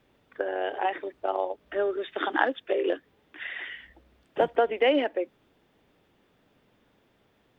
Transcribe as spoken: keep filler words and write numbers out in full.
uh, eigenlijk wel heel rustig gaan uitspelen. Dat, dat idee heb ik.